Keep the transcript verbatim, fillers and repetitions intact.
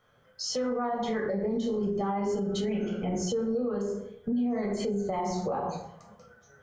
Sir Roger eventually dies of drink, and Sir Lewis inherits his vast wealth.